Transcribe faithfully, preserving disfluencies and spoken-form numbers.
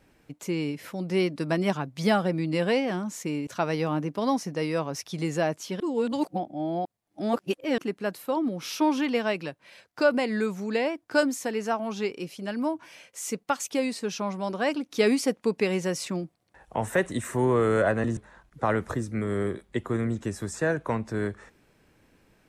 Été fondé de manière à bien rémunérer hein, ces travailleurs indépendants. C'est d'ailleurs ce qui les a attirés. Les plateformes ont changé les règles comme elles le voulaient, comme ça les arrangeait. Et finalement, c'est parce qu'il y a eu ce changement de règles qu'il y a eu cette paupérisation. En fait, il faut euh, analyser par le prisme économique et social quand... Euh